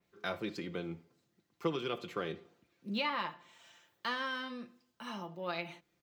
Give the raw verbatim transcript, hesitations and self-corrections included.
athletes that you've been privileged enough to train? Yeah. Um, oh, boy.